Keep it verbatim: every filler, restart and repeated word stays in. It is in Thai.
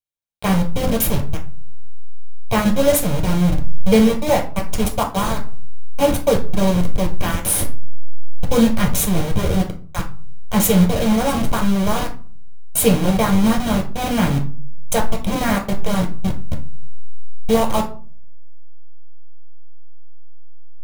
การพูดด้วยเสียงดังการพูดด้วยเสียงดังเดลิเวอร์แอคทิฟบอกว่าให้ฝึกโดยโฟกัสคุณอัดเสียงตัวเองอัดเสียงตัวเองแล้วลองฟังว่าเสียงมันดังมากน้อยแค่ไหนจะพัฒนาไปไกลเราเอา